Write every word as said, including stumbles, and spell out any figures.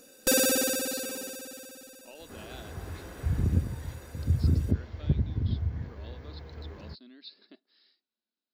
So all of that is terrifying news for all of us because we're all sinners.